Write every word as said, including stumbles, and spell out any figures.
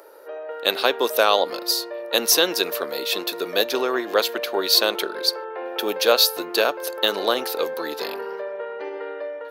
and hypothalamus, and sends information to the medullary respiratory centers to adjust the depth and length of breathing.